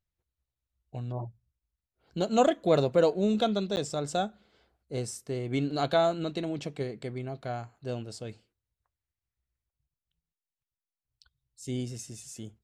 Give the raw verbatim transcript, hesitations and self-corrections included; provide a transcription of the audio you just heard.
¿O no? No, no recuerdo, pero un cantante de salsa, este, vino, acá no tiene mucho que, que vino acá de donde soy. Sí, sí, sí, sí, sí.